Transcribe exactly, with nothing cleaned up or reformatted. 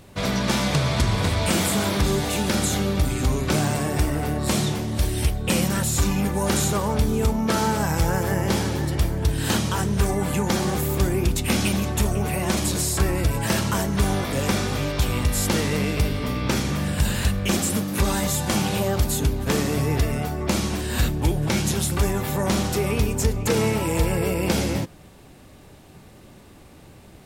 If I look into your eyes and I see what's on your mind, I know you're afraid and you don't have to say, I know that we can't stay. It's the price we have to pay, but we just live from day to day.